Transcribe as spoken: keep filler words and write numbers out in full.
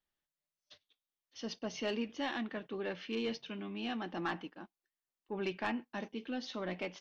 S'especialitza en cartografia i astronomia matemàtica, publicant articles sobre aquests